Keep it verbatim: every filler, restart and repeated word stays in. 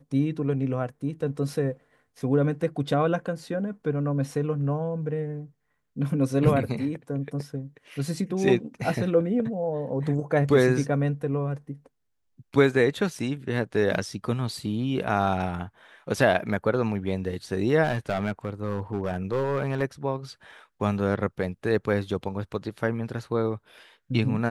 títulos ni los artistas, entonces seguramente he escuchado las canciones, pero no me sé los nombres, no, no sé los artistas, entonces no sé si Sí, tú haces lo mismo o, o tú buscas pues, específicamente los artistas. pues de hecho sí, fíjate, así conocí a, o sea, me acuerdo muy bien de ese día, estaba, me acuerdo, jugando en el Xbox, cuando de repente, pues yo pongo Spotify mientras juego, y en Ujú. una